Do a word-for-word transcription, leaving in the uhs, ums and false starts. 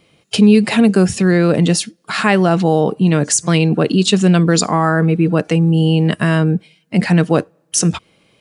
Can you kind of go through and just high level, you know, explain what each of the numbers are, maybe what they mean, um, and kind of what some